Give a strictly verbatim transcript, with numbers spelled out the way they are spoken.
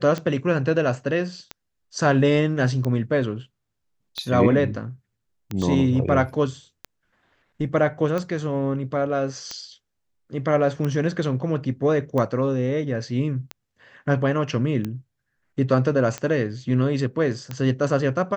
todas las películas antes de las tres salen a cinco mil pesos la Sí, boleta. no, no Sí, y sabía. para cos y para cosas que son, y para las, y para las funciones que son como tipo de cuatro d y así, las ponen ocho mil. Y todo antes de las tres. Y uno dice, pues, hasta cierta, hasta cierta